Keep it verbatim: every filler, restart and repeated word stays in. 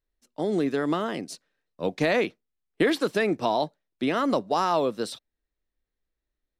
only their minds. Okay, here's the thing, Paul. Beyond the wow of this